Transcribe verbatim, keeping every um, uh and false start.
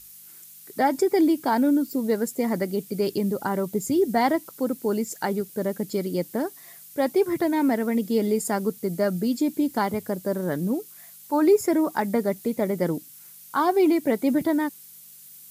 ರಾಜ್ಯದಲ್ಲಿ ಕಾನೂನು ಸುವ್ಯವಸ್ಥೆ ಹದಗೆಟ್ಟಿದೆ ಎಂದು ಆರೋಪಿಸಿ ಬ್ಯಾರಕ್ಪುರ್ ಪೊಲೀಸ್ ಆಯುಕ್ತರ ಕಚೇರಿಯತ್ತ ಪ್ರತಿಭಟನಾ ಮೆರವಣಿಗೆಯಲ್ಲಿ ಸಾಗುತ್ತಿದ್ದ ಬಿಜೆಪಿ ಕಾರ್ಯಕರ್ತರನ್ನು ಪೊಲೀಸರು ಅಡ್ಡಗಟ್ಟಿ ತಡೆದರು. ಆ ವೇಳೆ ಪ್ರತಿಭಟನಾ